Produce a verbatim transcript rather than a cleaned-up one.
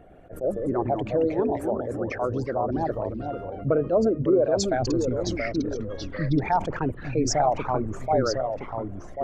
You don't have to carry ammo for it. It recharges it automatically. But it doesn't do it as fast as you can shoot it. You have to kind of pace out how you fire it.